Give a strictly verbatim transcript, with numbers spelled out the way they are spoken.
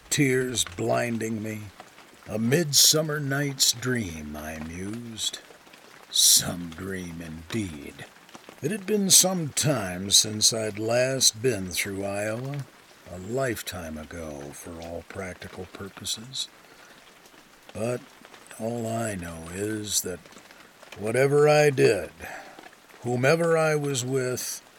tears blinding me. A midsummer night's dream, I mused. Some dream indeed. It had been some time since I'd last been through Iowa, a lifetime ago for all practical purposes. But all I know is that whatever I did, whomever I was with,